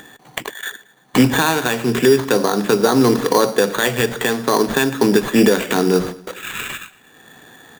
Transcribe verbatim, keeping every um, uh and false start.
Die zahlreichen Klöster waren Versammlungsort der Freiheitskämpfer und Zentrum des Widerstandes.